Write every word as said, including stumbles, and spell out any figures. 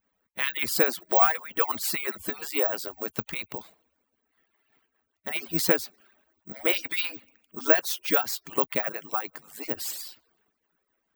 And he says, why we don't see enthusiasm with the people. And he, he says, maybe let's just look at it like this.